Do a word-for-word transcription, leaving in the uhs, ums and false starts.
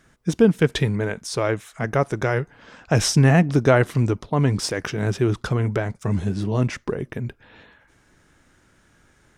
It's been fifteen minutes, so I've I got the guy, I snagged the guy from the plumbing section as he was coming back from his lunch break, and